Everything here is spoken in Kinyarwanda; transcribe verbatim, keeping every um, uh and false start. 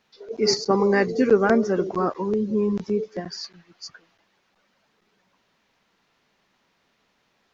Isomwa ry'urubanza rwa Uwinkindi ryasubitswe